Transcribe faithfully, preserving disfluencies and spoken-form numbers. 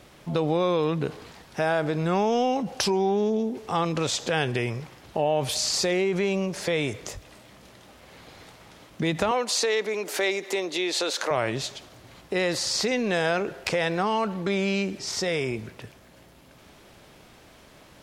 The world have no true understanding of saving faith. Without saving faith in Jesus Christ, a sinner cannot be saved.